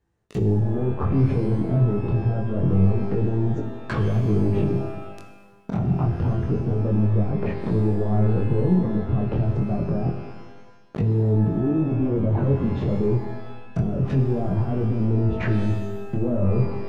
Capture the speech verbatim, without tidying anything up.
It is more crucial than ever to have that little collaboration. Um, I've talked with my buddy Zach a little while ago on the podcast about that, and we need to be able to help each other uh, figure out how to do ministry well